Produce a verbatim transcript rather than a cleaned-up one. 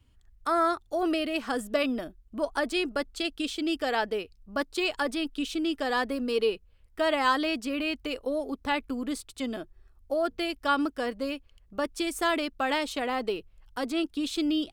हां ओह् मेरे हस्बैंड न बो अजें बच्चे किश निं करा दे बच्चे अजें किश निं करा दे मेरे घरैआह्‌ले जेह्ड़े ते ओह् उत्थै टूरिस्ट च न ओह् ते कम्म करदे बच्चे साढ़े पढ़ै शड़ै दे अजें किश निं